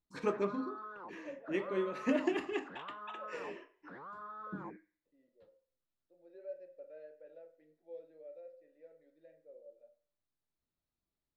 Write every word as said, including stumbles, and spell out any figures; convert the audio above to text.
तुम ये कोई बात तो मुझे वैसे पता है पहला पिंक बॉल जो हुआ था ऑस्ट्रेलिया और न्यूजीलैंड का हुआ था।